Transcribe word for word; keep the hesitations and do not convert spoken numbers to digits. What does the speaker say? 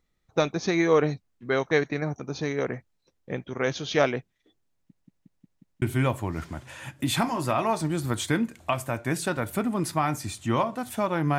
bastantes seguidores, veo que tienes bastantes seguidores en tus redes sociales. Ich will vorlöschen. Ich habe also alles ein bisschen was stimmt, aus der das ja das fünfundzwanzigste Jahr, das fördere ich mal.